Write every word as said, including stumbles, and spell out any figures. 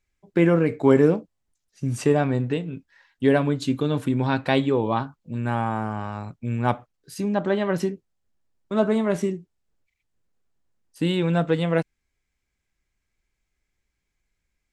pero recuerdo, sinceramente, yo era muy chico, nos fuimos a Caiobá, una, una, sí, una playa en Brasil, una playa en Brasil, sí, una playa en Brasil.